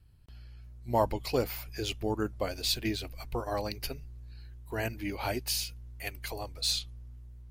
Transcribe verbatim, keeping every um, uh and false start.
Marble Cliff is bordered by the cities of Upper Arlington, Grandview Heights, and Columbus.